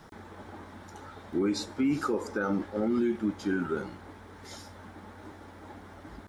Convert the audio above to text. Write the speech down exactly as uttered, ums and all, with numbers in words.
We speak of them only to children.